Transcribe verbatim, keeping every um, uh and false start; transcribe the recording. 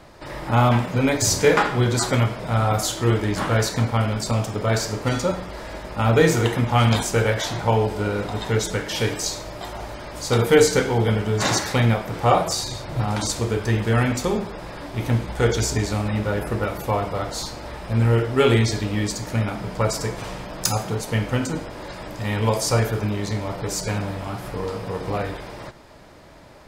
Um, the next step, we're just going to uh, screw these base components onto the base of the printer. Uh, these are the components that actually hold the, the Perspex sheets. So the first step what we're going to do is just clean up the parts, uh, just with a deburring tool. You can purchase these on eBay for about five bucks, and they're really easy to use to clean up the plastic after it's been printed, and a lot safer than using like a Stanley knife or a, or a blade.